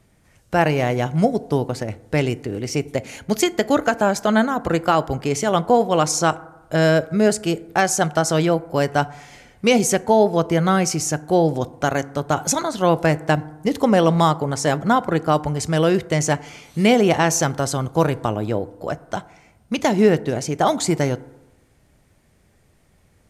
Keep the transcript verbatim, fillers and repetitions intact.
pärjää ja muuttuuko se pelityyli sitten. Mutta sitten kurkataan tuonne naapurikaupunkiin. Siellä on Kouvolassa ö, myöskin S M-tason joukkueita, miehissä Kouvot ja naisissa Kouvottaret. Tota, sanois Roope, että nyt kun meillä on maakunnassa ja naapurikaupungissa meillä on yhteensä neljä S M-tason koripallojoukkuetta. Mitä hyötyä siitä? Onko siitä jo